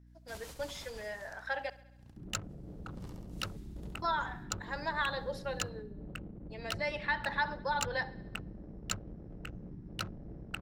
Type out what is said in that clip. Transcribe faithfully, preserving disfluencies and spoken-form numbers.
ما بتكونش خارجة همها على الأسرة لما تلاقي حد حابب بعضه، لأ